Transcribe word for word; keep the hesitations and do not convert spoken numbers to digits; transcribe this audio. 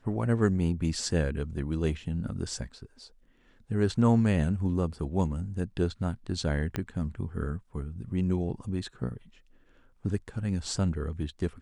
for whatever may be said of the relation of the sexes, there is no man who loves a woman that does not desire to come to her for the renewal of his courage, for the cutting asunder of his difficulties.